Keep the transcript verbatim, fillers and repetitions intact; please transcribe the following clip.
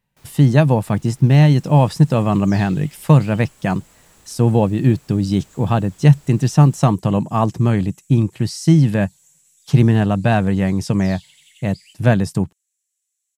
Fia var faktiskt med i ett avsnitt av Vandra med Henrik förra veckan. Så var vi ute och gick och hade ett jätteintressant samtal om allt möjligt, inklusive kriminella bävergäng som är ett väldigt stort